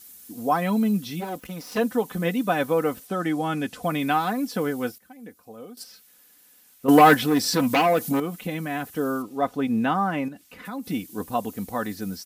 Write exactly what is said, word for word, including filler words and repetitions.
Wyoming G O P Central Committee by a vote of thirty-one to twenty-nine, so it was kind of close. The largely symbolic move came after roughly nine county Republican parties in the state